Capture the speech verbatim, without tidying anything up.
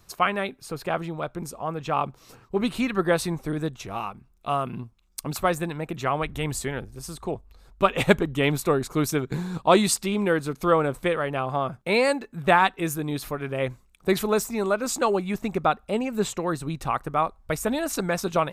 It's finite, so scavenging weapons on the job will be key to progressing through the job. Um, I'm surprised they didn't make a John Wick game sooner. This is cool. But Epic Game Store exclusive. All you Steam nerds are throwing a fit right now, huh? And that is the news for today. Thanks for listening, and let us know what you think about any of the stories we talked about by sending us a message on